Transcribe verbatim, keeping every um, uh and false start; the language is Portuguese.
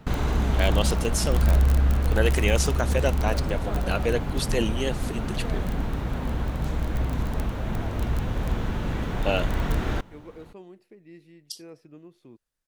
É a nossa tradição, cara. Quando eu era criança, o café da tarde que minha avó me dava era costelinha frita, tipo. Ah, Eu, go- eu sou muito feliz de, de ter nascido no Sul.